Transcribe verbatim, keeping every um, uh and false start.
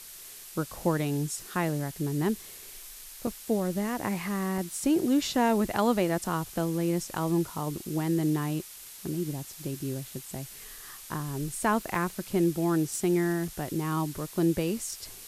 recordings. Highly recommend them. Before that, I had Saint Lucia with Elevate. That's off the latest album called When the Night, or maybe that's a debut, I should say. Um, South African-born singer, but now Brooklyn-based.